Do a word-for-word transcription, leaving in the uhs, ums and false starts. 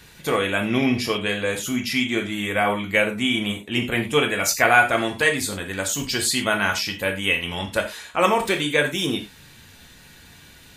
L'annuncio del suicidio di Raul Gardini, l'imprenditore della scalata Mount Edison e della successiva nascita di Enimont. Alla morte di Gardini,